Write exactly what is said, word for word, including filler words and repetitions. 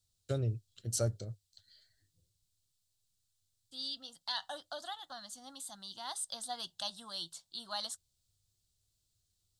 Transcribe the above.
Shonen, exacto. Sí, mis, ah, o- otra recomendación de mis amigas es la de Kaiju ocho. Igual es